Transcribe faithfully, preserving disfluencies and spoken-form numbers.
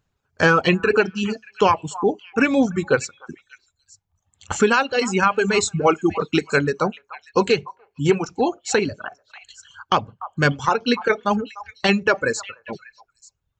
Enter करती है तो आप उसको रिमूव भी कर सकते हो। फिलहाल गाइस यहाँ पे मैं इस बॉल के ऊपर क्लिक कर लेता हूँ। ओके, ये मुझको सही लग रहा है। अब मैं बाहर क्लिक करता हूँ, एंटर प्रेस करता हूँ।